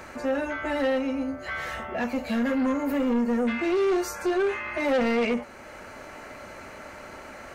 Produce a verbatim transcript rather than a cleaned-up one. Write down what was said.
Like a kind of movie that we used to hate.